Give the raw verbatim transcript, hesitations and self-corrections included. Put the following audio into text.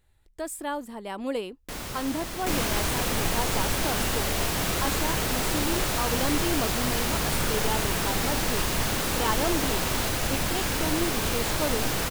रक्तस्राव झाल्यामुळे अंधत्व येण्याचा धोका जास्त असतो अशा इन्सुलिन अवलंबी मधुमेह असलेल्या लोकांमध्ये प्रारंभी व्हिट्रेक्टोमी विशेष करून